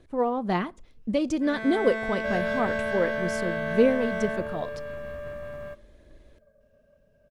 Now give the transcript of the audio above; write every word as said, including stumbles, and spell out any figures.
For all that, they did not know it quite by heart, for it was so very difficult.